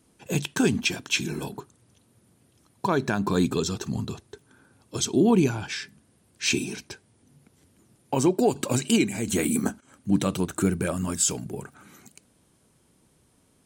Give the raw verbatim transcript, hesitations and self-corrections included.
Egy könycsepp csillog. Kajtánka igazat mondott. Az óriás sírt. Azok ott, az én hegyeim, mutatott körbe a nagy zombor.